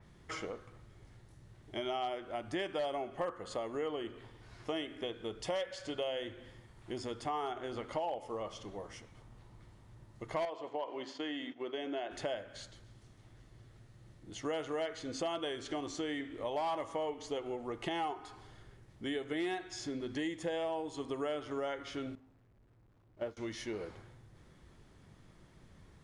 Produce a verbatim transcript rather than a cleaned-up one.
And I, I did that on purpose. I really think that the text today is a time is a call for us to worship because of what we see within that text. This Resurrection Sunday is going to see a lot of folks that will recount the events and the details of the resurrection, as we should.